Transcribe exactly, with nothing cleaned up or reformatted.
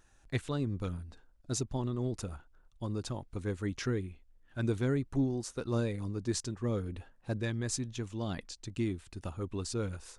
A flame burned, as upon an altar, on the top of every tree, and the very pools that lay on the distant road had their message of light to give to the hopeless earth.